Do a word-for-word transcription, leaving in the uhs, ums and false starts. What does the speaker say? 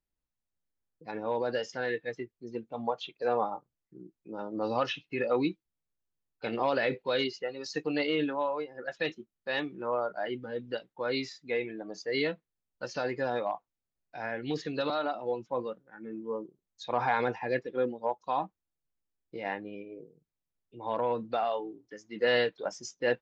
يعني هو بدأ السنة اللي فاتت نزل كام ماتش كده، ما ما ما ظهرش كتير قوي. كان اه لعيب كويس يعني، بس كنا ايه اللي هو ايه، هيبقى فاتي فاهم، اللي هو لعيب هيبدأ كويس جاي من اللمسية، بس بعد كده هيقع. آه، الموسم ده بقى لا، هو انفجر يعني. هو بصراحة عمل حاجات غير متوقعة يعني، مهارات بقى وتسديدات واسيستات.